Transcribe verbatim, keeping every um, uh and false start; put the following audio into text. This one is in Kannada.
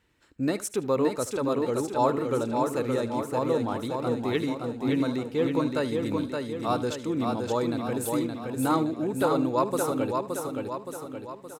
ನೆಕ್ಸ್ಟ್ ಬರೋ ಕಸ್ಟಮರ್ಗಳು ಆರ್ಡರ್ಗಳನ್ನು ಸರಿಯಾಗಿ ಫಾಲೋ ಮಾಡಿ ಅಂತೇಳಿ ನಿಮ್ಮಲ್ಲಿ ಕೇಳ್ಕೊಂತ ಇದ್ದೀನಿ. ಆದಷ್ಟು ನಿಮ್ಮ ಬಾಯ್ನ ಕಳಿಸಿ ನಾವು ಊಟವನ್ನು ವಾಪಸ್ಸು ವಾಪಸ್ಸು ವಾಪಸ್ಸು